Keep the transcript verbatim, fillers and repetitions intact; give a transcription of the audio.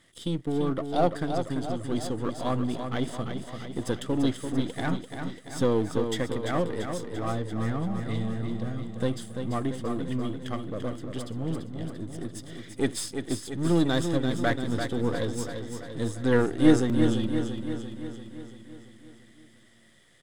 keyboard, all kinds of things with VoiceOver on the iPhone. It's a totally free app, so go check it out. It's live now, and uh, thanks, Marty, for letting me talk about that for just a moment. Yeah, it's it's it's it's, it's really nice having it back in the store as as there is a need.